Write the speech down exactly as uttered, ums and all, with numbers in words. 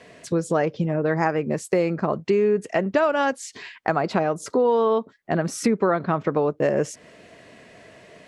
was like, you know, they're having this thing called Dudes and Donuts at my child's school, and I'm super uncomfortable with this.